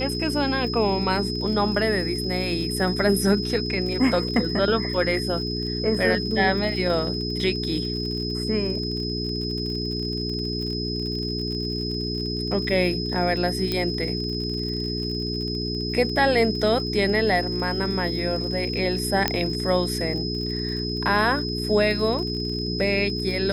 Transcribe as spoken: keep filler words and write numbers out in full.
Es que suena como más un nombre de Disney y San Francisco que New Tokyo, solo por eso. eso Pero sí. Está medio tricky. Sí. Ok, a ver la siguiente. ¿Qué talento tiene la hermana mayor de Elsa en Frozen? A, fuego, B, hielo,